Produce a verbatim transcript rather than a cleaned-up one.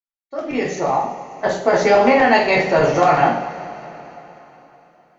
Tot i això, especialment en aquesta zona.